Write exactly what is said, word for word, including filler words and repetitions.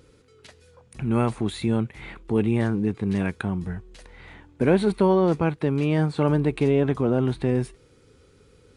nueva fusión podrían detener a Cumber. Pero eso es todo de parte mía. Solamente quería recordarle a ustedes